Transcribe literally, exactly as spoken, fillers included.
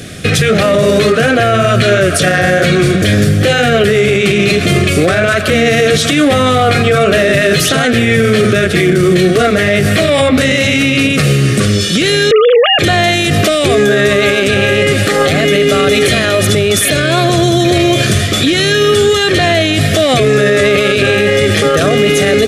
To hold another tenderly. When I kissed you on your lips, I knew that you were made for me. You were made for me. Everybody tells me so. You were made for me. Don't pretend